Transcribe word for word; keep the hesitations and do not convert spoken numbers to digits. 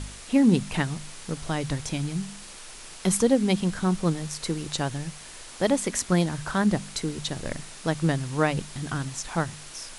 "Hear me, Count," replied D'Artagnan. "Instead of making compliments to each other, let us explain our conduct to each other, like men of right and honest hearts."